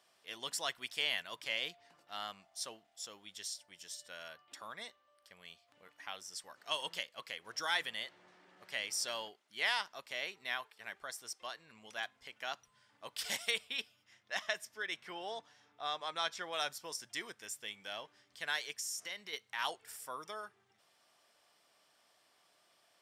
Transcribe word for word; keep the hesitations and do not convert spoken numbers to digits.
It looks like we can. Okay. Um, so, so we just, we just, uh, turn it? Can we, how does this work? Oh, okay, okay, we're driving it. Okay, so, yeah, okay, now can I press this button and will that pick up? Okay, that's pretty cool. Um, I'm not sure what I'm supposed to do with this thing, though. Can I extend it out further?